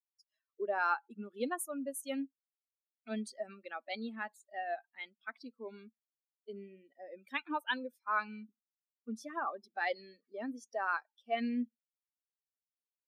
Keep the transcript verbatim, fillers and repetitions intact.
oder ignorieren das so ein bisschen. Und ähm, genau, Benny hat äh, ein Praktikum in, äh, im Krankenhaus angefangen. Und ja, und die beiden lernen sich da kennen.